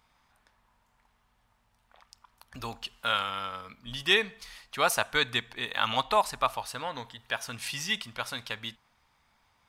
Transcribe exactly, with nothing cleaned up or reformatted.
Donc euh, l'idée, tu vois, ça peut être des, un mentor, c'est pas forcément donc une personne physique, une personne qui habite